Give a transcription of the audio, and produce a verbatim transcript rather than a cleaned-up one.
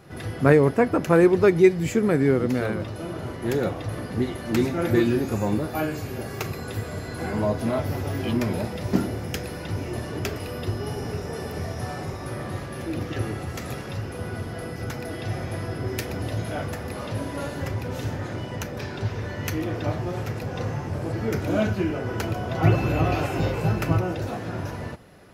Dayı ortak da parayı burada geri düşürme diyorum yani. Yok yok. Bir limit belirli kafamda. Onun altına inmiyor ya. Her türlü.